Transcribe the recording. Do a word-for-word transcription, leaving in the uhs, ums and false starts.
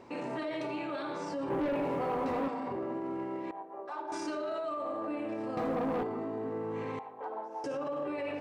Thank you, I'm so grateful. I'm so grateful. I'm so grateful.